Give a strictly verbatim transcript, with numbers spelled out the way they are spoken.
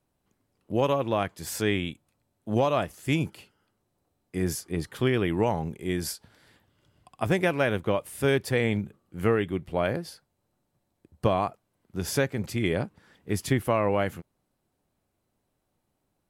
what I'd like to see, what I think is is clearly wrong, is I think Adelaide have got thirteen very good players, but the second tier is too far away from.